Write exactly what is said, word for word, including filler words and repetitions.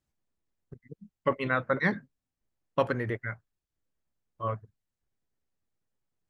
Peminatannya, oh pendidikan. Oh,